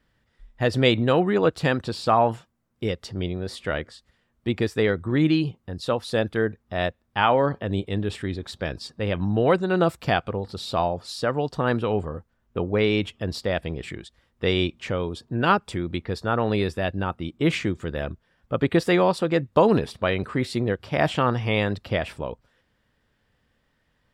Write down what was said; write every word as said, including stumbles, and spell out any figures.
has made no real attempt to solve it, meaning the strikes, because they are greedy and self-centered at our and the industry's expense. They have more than enough capital to solve several times over the wage and staffing issues. They chose not to because not only is that not the issue for them, but because they also get bonused by increasing their cash-on-hand cash flow.